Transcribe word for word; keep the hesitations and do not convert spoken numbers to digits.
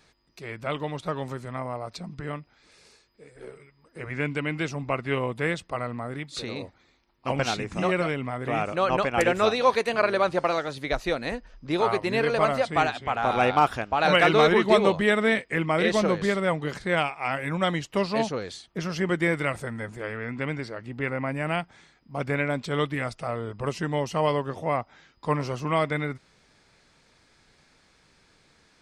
que tal como está confeccionada la Champions, eh, evidentemente es un partido test para el Madrid, pero... Sí. No penaliza. Si pierde el Madrid. Claro, no, no, no pero no digo que tenga relevancia para la clasificación, ¿eh? Digo ah, que tiene relevancia para, sí, sí. para, para la imagen. Para el, Hombre, el Madrid cuando pierde, el Madrid eso cuando es. pierde, aunque sea en un amistoso, eso, es. eso siempre tiene trascendencia. Y evidentemente, si aquí pierde mañana, va a tener Ancelotti hasta el próximo sábado que juega con Osasuna, va a tener